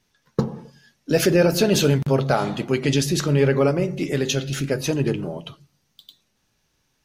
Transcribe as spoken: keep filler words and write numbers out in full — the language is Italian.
Le federazioni sono importanti poiché gestiscono i regolamenti e le certificazioni del nuoto.